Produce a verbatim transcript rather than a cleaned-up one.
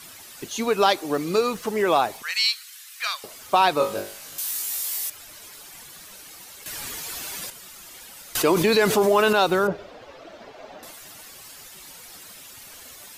that you would like removed from your life. Ready, go. Five of them. Don't do them for one another.